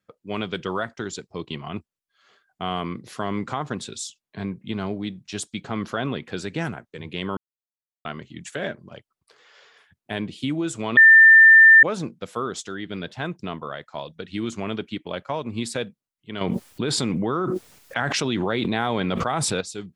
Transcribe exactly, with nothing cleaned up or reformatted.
one of the directors at Pokemon um, from conferences. And, you know, we'd just become friendly because, again, I've been a gamer. I'm a huge fan. Like, and he was one of, wasn't the first or even the tenth number I called, but he was one of the people I called. And he said, you know, listen, we're actually right now in the process of